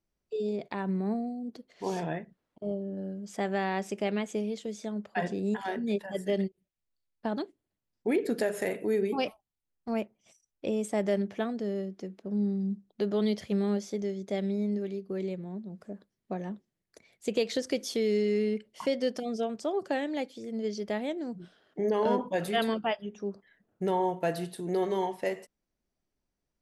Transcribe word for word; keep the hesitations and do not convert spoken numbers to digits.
et amandes. Ouais, ouais. Euh, ça va, c'est quand même assez riche aussi en Ouais, protéines ouais, et tout à ça fait. donne. Pardon? Oui, tout à fait. Oui, oui. Ouais, ouais. Et ça donne plein de, de bons, de bons nutriments aussi, de vitamines, d'oligo-éléments. Donc euh, voilà. C'est quelque chose que tu fais de temps en temps quand même, la cuisine végétarienne ou euh, Non, pas du tout. vraiment pas du tout? Non, pas du tout. Non, non, en fait.